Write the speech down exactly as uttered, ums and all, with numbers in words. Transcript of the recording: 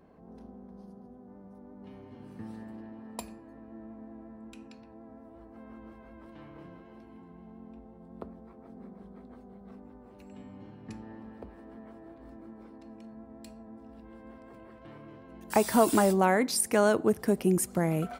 I coat my large skillet with cooking spray